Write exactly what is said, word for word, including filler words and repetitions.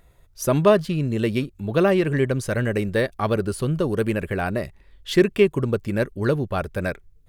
சம்பாஜியின் நிலையை முகலாயர்களிடம் சரணடைந்த அவரது சொந்த உறவினர்களான ஷிர்கே குடும்பத்தினர் உளவு பார்த்தனர்.